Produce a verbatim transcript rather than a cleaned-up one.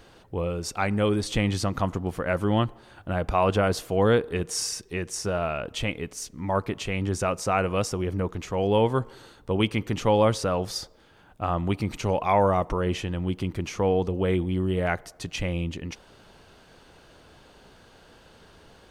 was, I know this change is uncomfortable for everyone, and I apologize for it. It's it's uh, cha- it's market changes outside of us that we have no control over, but we can control ourselves. Um, we can control our operation, and we can control the way we react to change. And